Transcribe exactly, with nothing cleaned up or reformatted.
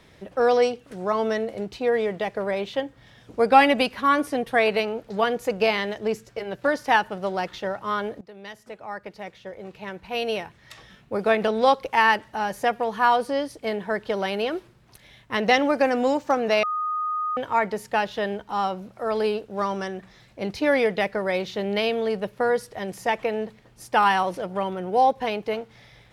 Early Roman interior decoration. We're going to be concentrating once again, at least in the first half of the lecture, on domestic architecture in Campania. We're going to look at uh, several houses in Herculaneum, and then we're going to move from there in our discussion of early Roman interior decoration, namely the first and second styles of Roman wall painting.